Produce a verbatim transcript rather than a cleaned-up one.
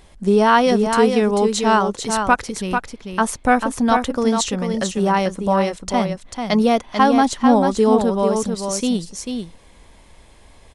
The eye of a two-year-old child is practically as perfect an optical instrument as the eye of a boy of ten, and yet how much more the older boy seems to see.